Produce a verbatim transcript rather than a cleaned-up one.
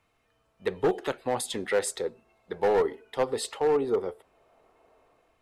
The book that most interested the boy told the stories of the